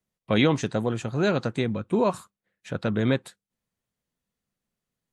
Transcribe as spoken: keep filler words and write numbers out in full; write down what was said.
ביום שתבוא לשחזר, אתה תהיה בטוח שאתה באמת